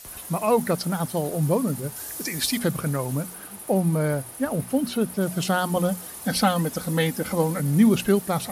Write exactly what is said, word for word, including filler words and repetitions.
Maar ook dat een aantal omwonenden het initiatief hebben genomen om, uh, ja, om fondsen te verzamelen. En samen met de gemeente gewoon een nieuwe speelplaats